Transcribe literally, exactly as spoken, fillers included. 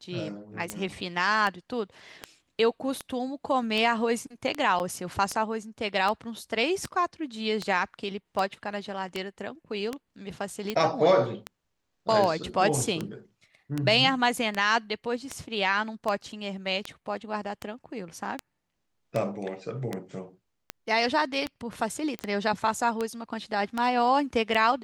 de mais Ah, refinado e tudo, eu costumo comer arroz integral. Assim, eu faço arroz integral por uns três, quatro dias já, porque ele pode ficar na geladeira tranquilo, me facilita ah, muito. pode? Ah, isso Pode, é pode bom sim. saber. Bem Uhum. armazenado, depois de esfriar num potinho hermético, pode guardar tranquilo, sabe? Tá bom, isso é bom, então. E aí eu já dei, por facilita, né? Eu já faço arroz em uma quantidade maior, integral,